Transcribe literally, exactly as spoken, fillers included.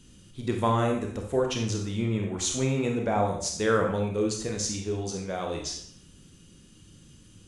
He divined that the fortunes of the Union were swinging in the balance there among those Tennessee hills and valleys.